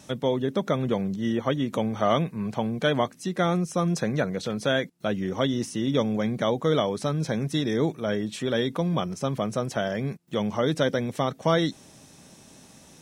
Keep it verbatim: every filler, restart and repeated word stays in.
內部亦都更容易可以共享唔同計劃之間申請人嘅信息，例如可以使用永久居留申請資料嚟處理公民身份申請，容許制定法規。